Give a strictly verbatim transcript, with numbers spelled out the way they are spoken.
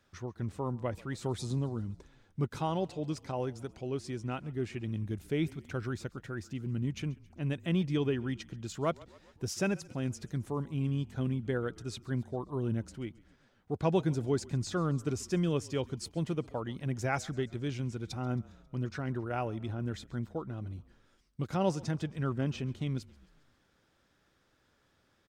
which were confirmed by three sources in the room, McConnell told his colleagues that Pelosi is not negotiating in good faith with Treasury Secretary Steven Mnuchin and that any deal they reach could disrupt the Senate's plans to confirm Amy Coney Barrett to the Supreme Court early next week. Republicans have voiced concerns that a stimulus deal could splinter the party and exacerbate divisions at a time when they're trying to rally behind their Supreme Court nominee. McConnell's attempted intervention came as